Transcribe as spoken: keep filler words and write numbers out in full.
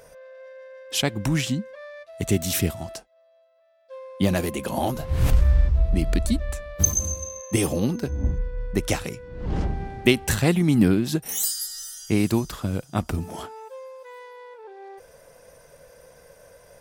Chaque bougie était différente. Il y en avait des grandes, des petites, des rondes, des carrées, des très lumineuses et d'autres un peu moins.